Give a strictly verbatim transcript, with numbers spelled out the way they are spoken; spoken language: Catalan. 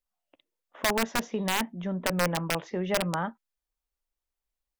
Fou assassinat juntament amb el seu germà.